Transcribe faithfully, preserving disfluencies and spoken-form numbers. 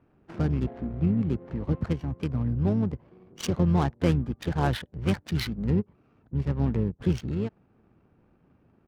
les plus lus, les plus représentés dans le monde. Ces romans atteignent des tirages vertigineux. Nous avons le plaisir